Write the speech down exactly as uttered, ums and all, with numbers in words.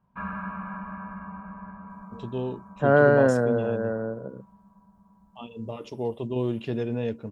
Orta Doğu kültürü baskın yani. He. Aynen, daha çok Orta Doğu ülkelerine yakın.